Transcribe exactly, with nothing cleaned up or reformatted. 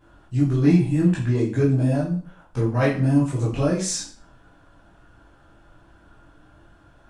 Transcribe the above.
You believe him to be a good man, the right man for the place?